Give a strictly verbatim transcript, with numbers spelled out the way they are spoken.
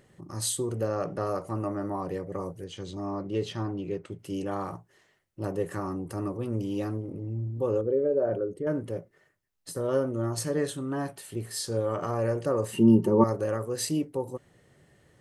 assurda da quando ho memoria proprio, cioè sono dieci anni che tutti la, la decantano, quindi an- boh, dovrei vederla. Ultimamente stavo vedendo una serie su Netflix, ah, in realtà l'ho finita, guarda, era così poco